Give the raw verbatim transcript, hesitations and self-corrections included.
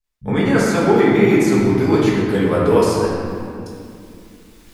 У меня с собой имеется бутылочка кальвадоса.